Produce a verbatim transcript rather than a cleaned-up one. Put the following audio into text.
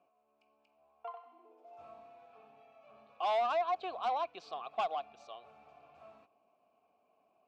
Oh, I, I do, I like this song. I quite like this song.